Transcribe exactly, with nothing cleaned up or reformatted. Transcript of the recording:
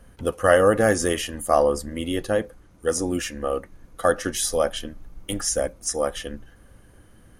The prioritization follows media type, resolution mode, cartridge selection, inkset selection,